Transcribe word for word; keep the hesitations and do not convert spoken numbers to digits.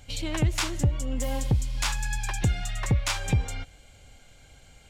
Şiirsizinde